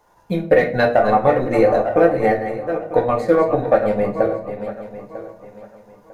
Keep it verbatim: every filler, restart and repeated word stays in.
impregnat en la melodia de clarinet com el seu acompanyament de